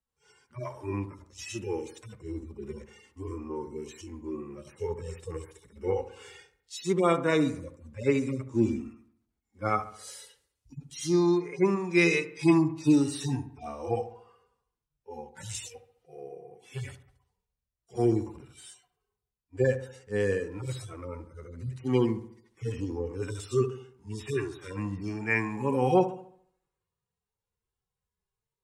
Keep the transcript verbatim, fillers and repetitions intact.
が本格始動したということで、日本の新聞が報道してましたけど、千葉大学大学院が宇宙園芸研究センターを開始と開いた。こういうことです。で、えー、NASA なんだから月面居住を目指すにせんさんじゅうねん頃を